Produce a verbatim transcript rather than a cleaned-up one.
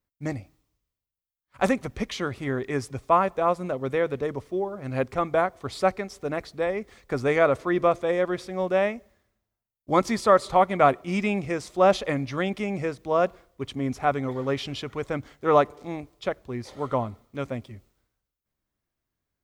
Many. I think the picture here is the five thousand that were there the day before and had come back for seconds the next day because they got a free buffet every single day. Once he starts talking about eating his flesh and drinking his blood, which means having a relationship with him, they're like, mm, check please, we're gone. No thank you.